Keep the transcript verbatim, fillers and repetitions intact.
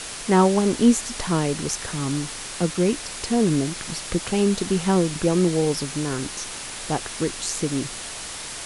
Now when Eastertide was come, a great tournament was proclaimed to be held beyond the walls of Nantes, that rich city.